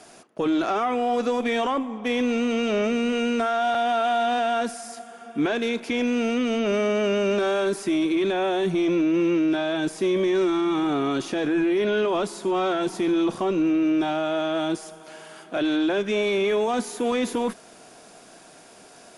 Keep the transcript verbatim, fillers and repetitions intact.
قل أعوذ برب الناس ملك الناس إله الناس من شر الوسواس الخناس الذي يوسوس